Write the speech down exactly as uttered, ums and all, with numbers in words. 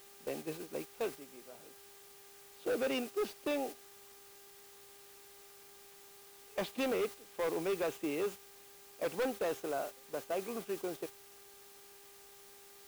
then this is like thirty gigahertz. So a very interesting estimate for omega c is at one Tesla the cyclic frequency